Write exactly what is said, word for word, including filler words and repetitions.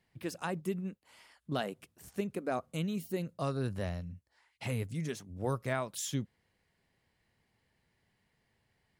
because I didn't like think about anything other than, hey, if you just work out super